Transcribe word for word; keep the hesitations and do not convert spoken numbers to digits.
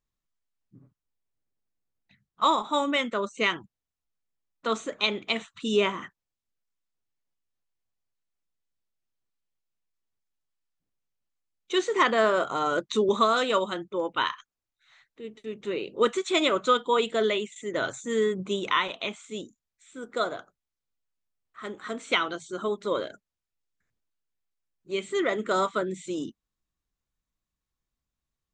哦，后面都像都是 N F P 啊。就是它的呃组合有很多吧。对对对，我之前有做过一个类似的，是 D I S C 四个的，很很小的时候做的，也是人格分析。